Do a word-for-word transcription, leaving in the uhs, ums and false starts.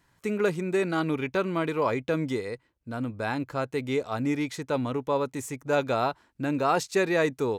ತಿಂಗ್ಳ ಹಿಂದೆ ನಾನು ರಿಟರ್ನ್ ಮಾಡಿರೋ ಐಟಂಗೆ ನನ್ ಬ್ಯಾಂಕ್ ಖಾತೆಗೆ ಅನಿರೀಕ್ಷಿತ ಮರುಪಾವತಿ ಸಿಕ್ದಾಗ ನಂಗ್ ಆಶ್ಚರ್ಯ ಆಯ್ತು.